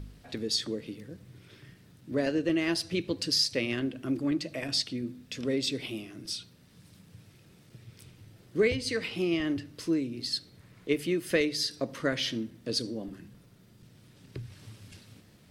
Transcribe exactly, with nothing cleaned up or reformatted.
activists who are here. Rather than ask people to stand, I'm going to ask you to raise your hands. Raise your hand, please, if you face oppression as a woman.